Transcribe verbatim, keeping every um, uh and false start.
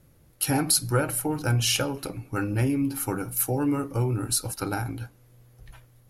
Camps Bradford and Shelton were named for the former owners of the land.